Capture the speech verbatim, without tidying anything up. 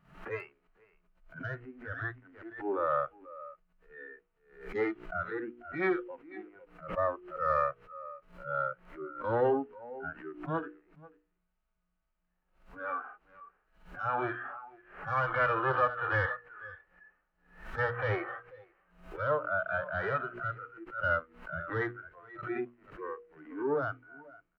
Hey, Amazing, amazing people uh, uh, gave a very clear opinion about uh, uh, your goals and your policy. Well, now, we, now I've got to live up to their, their faith. Well, I, I, I understand that it's um, a great responsibility for, for you and